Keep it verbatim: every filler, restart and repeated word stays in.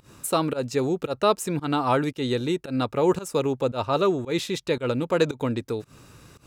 ಸಾಮ್ರಾಜ್ಯವು ಪ್ರತಾಪ್ ಸಿಂಹನ ಆಳ್ವಿಕೆಯಲ್ಲಿ ತನ್ನ ಪ್ರೌಢ ಸ್ವರೂಪದ ಹಲವು ವೈಶಿಷ್ಟ್ಯಗಳನ್ನು ಪಡೆದುಕೊಂಡಿತು.